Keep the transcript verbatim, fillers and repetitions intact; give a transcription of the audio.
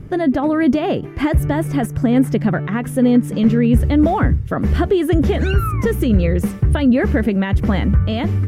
than a dollar a day. Pets Best has plans to cover accidents, injuries, and more, from puppies and kittens to seniors. Find your perfect match plan and